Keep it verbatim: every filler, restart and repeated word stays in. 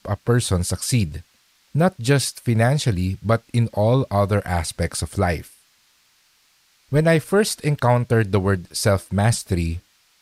a person succeed, not just financially but in all other aspects of life. When I first encountered the word self-mastery,